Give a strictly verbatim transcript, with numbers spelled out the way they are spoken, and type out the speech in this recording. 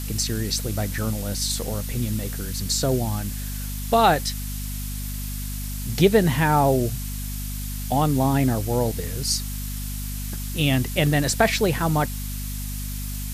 taken seriously by journalists or opinion makers and so on. But given how online our world is, and and then especially how much